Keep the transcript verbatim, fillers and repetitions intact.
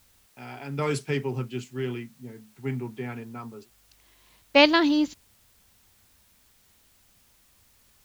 uh, and those people have just really, you know, dwindled down in numbers. ਪਹਿਲਾਂ ਹੀ